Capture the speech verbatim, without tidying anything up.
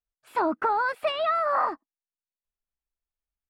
そこをせよ。